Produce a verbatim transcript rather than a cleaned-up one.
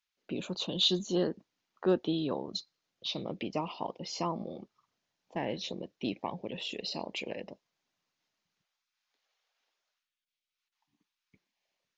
比如说全世界各地有什么比较好的项目，在什么地方或者学校之类的。